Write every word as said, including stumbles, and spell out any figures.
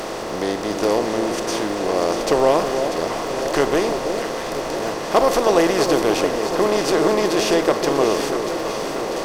Maybe they'll move to uh, to Raw. Could be. How about from the ladies division? Who needs a, who needs a shake-up to move?